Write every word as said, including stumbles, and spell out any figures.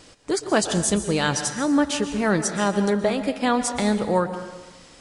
This question simply asks how much your parents have in their bank accounts and or